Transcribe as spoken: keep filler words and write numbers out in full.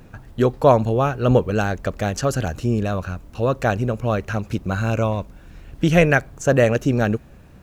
ยกกองเพราะว่าเราหมดเวลากับการเช่าสถานที่นี้แล้วครับเพราะว่าการที่น้องพลอยทำผิดมาห้ารอบพี่ให้นักแสดงและทีมงานทุก